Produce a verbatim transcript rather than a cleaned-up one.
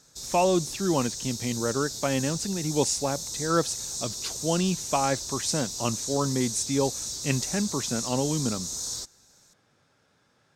followed through on his campaign rhetoric by announcing that he will slap tariffs of twenty-five percent on foreign-made steel and ten percent on aluminum.